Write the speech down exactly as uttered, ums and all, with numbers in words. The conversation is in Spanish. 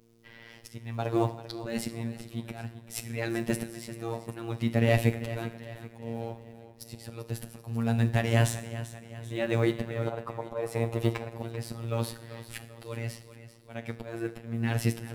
Sin embargo, tú puedes identificar si realmente estás haciendo una multitarea efectiva o si solo te estás acumulando en tareas. El día de hoy te voy a hablar de cómo puedes identificar cuáles son los factores para que puedas determinar si estás